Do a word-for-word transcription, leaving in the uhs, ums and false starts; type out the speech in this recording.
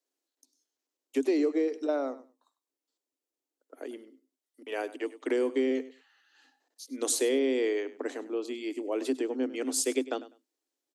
Yo te digo que la... Ay, mira, yo creo que, no sé, por ejemplo, si igual si estoy con mi amigo, no sé qué tan